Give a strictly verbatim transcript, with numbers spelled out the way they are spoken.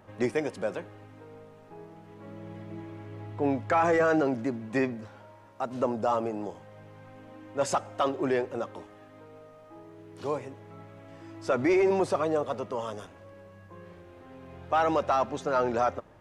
Do you think it's better? Kung kaya ng dibdib at damdamin mo, nasaktan uli ang anak ko. Go ahead. Sabihin mo sa kanyang katotohanan para matapos na ang lahat ng